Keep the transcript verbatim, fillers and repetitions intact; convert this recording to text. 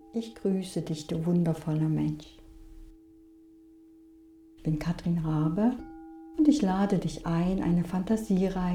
Ich grüße dich, du wundervoller Mensch. Ich bin Katrin Rabe und ich lade dich ein, eine Fantasiereise